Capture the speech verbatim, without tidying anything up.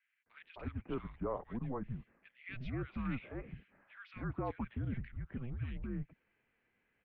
I just have a job. What do I do? And the answer is, hey, here's opportunity. You can really make